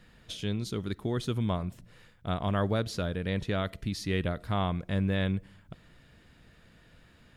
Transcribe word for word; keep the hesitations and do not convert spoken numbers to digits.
questions over the course of a month uh, on our website at antioch p c a dot com, and then